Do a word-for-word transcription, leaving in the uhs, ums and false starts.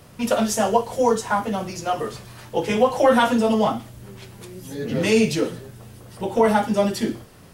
need to understand what chords happen on these numbers. Okay, what chord happens on the one? Major. Major. What chord happens on the two?